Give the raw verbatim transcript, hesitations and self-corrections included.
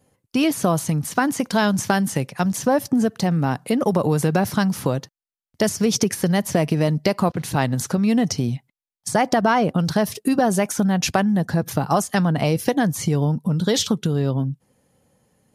Deal Sourcing zwanzig dreiundzwanzig am zwölften September in Oberursel bei Frankfurt. Das wichtigste Netzwerkevent der Corporate Finance Community. Seid dabei und trefft über sechshundert spannende Köpfe aus M und A, Finanzierung und Restrukturierung.